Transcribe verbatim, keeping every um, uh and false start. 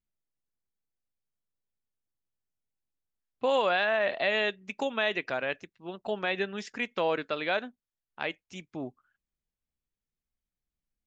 Pô, é, é de comédia, cara. É tipo uma comédia no escritório, tá ligado? Aí, tipo,